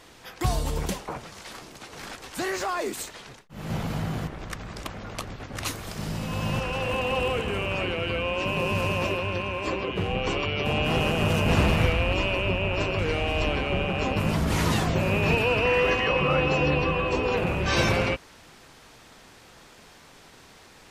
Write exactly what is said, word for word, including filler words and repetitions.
Заряжаюсь!